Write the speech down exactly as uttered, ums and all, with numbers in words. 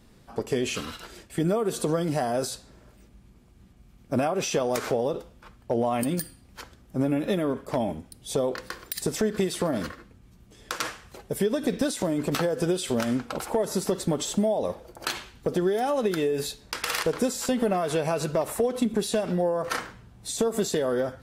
application. If you notice, the ring has an outer shell, I call it, a lining, and then an inner cone. So it's a three-piece ring. If you look at this ring compared to this ring, of course this looks much smaller. But the reality is that this synchronizer has about fourteen percent more surface area